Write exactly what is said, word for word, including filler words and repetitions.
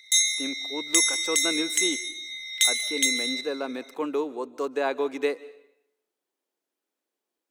ನಿಮ್ಮ ಕೂದಲು ಕಚ್ಚೋದನ್ನ ನಿಲ್ಲಿಸಿ. ಅದಕ್ಕೆ ನಿಮ್ಮ ಎಂಜಲೆಲ್ಲ ಮೆತ್ಕೊಂಡು ಒದ್ದೊದ್ದೆ ಆಗೋಗಿದೆ.